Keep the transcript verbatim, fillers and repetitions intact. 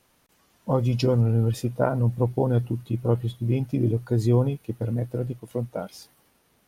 Oggigiorno l'università non propone a tutti i propri studenti delle occasioni che permettano di confrontarsi.